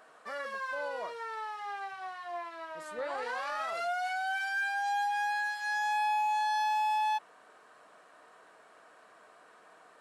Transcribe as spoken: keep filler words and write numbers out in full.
heard before. It's really loud.